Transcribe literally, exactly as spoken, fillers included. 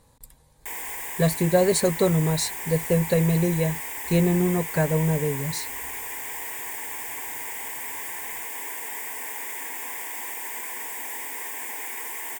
Las ciudades autónomas de Ceuta y Melilla tienen uno cada una de ellas.